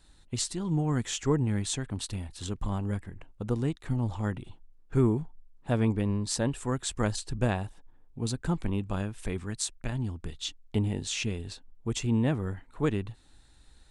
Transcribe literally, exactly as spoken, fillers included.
A still more extraordinary circumstance is upon record of the late Colonel Hardy, who, having been sent for express to Bath, was accompanied by a favourite spaniel bitch in his chaise, which he never quitted.